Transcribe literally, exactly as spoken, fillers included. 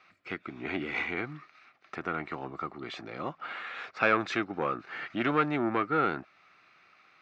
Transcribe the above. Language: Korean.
겠군요. 예. 대단한 경험을 갖고 계시네요. 사영칠구 번 이루마님 음악은